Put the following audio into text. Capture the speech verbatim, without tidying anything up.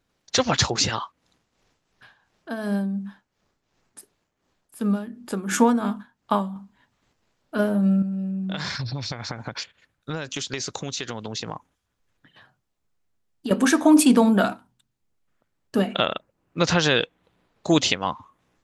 这么抽象？嗯，怎么怎么说呢？哦，嗯，那就是类似空气这种东西吗？也不是空气中的，对，呃，那它是固体吗？